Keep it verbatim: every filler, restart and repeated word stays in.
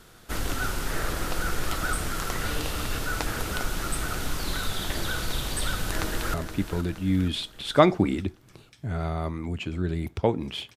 Uh, people that use skunkweed, um, which is really potent.